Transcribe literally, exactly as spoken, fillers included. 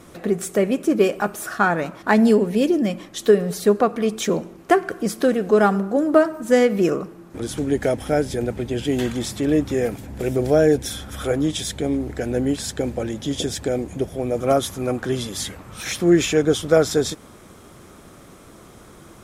представителей Абсхары. Они уверены, что им все по плечу. Так историк Гурам Гумба заявил: Республика Абхазия на протяжении десятилетия пребывает в хроническом экономическом, политическом и духовно-нравственном кризисе. Существующее государство